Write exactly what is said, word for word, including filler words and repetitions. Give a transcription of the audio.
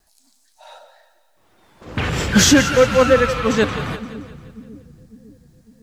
Shit, what was that explosion?